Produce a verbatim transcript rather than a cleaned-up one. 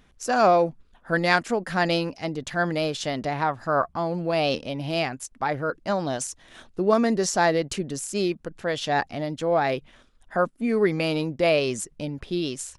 So, her natural cunning and determination to have her own way enhanced by her illness, the woman decided to deceive Patricia and enjoy her few remaining days in peace.